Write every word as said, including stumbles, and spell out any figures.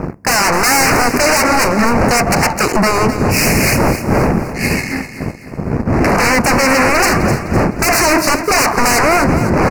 ก่อนหน้านี้ก็ยังเห็นมันตัวปกติดีมันจะไปรู้ว่าถ้าใครคิดแบบนั้น